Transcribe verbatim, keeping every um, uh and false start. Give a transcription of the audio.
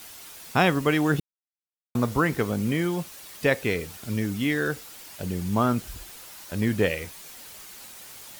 Hi, everybody. We're here on the brink of a new decade, a new year, a new month, a new day.